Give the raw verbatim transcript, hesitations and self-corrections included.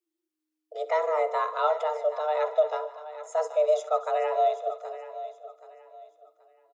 Gitarra eta ahotsa zutagai hartuta, zazpi disko kaleratu dituzte.